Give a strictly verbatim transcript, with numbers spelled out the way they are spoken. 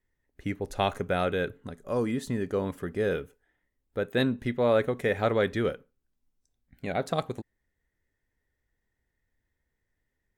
People talk about it like, oh, you just need to go and forgive. But then people are like, okay, how do I do it? You know, I've talked with